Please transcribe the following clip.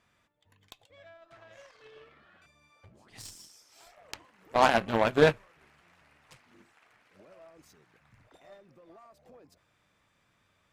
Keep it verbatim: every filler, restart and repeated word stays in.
Yes. I had no idea. Well answered. And the last points.